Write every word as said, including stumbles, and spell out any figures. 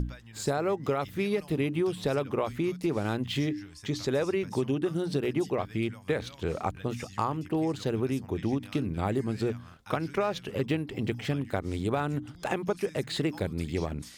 سیالوگرافی یتھ ریڈیو سیالوگرافی تہِ ونان چھِ چھِ سلیوری غدوٗدن ہٕنٛز ریڈیوگرافی ٹیسٹ اتھ منٛز چھُ عام طور سلیوری غدوٗد کہِ نالہِ منٛز کنٹراسٹ ایجنٹ انجیکشن کرنہٕ یِوان تہٕ امہِ پتہٕ چھُ ایکس رے کرنہٕ یِوان